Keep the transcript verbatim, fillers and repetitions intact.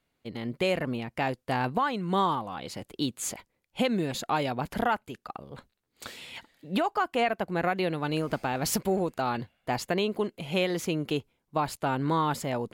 termiä käyttää vain maalaiset itse. He myös ajavat ratikalla. Joka kerta, kun me Radio Novan iltapäivässä puhutaan tästä niin kuin Helsinki vastaan maaseutu,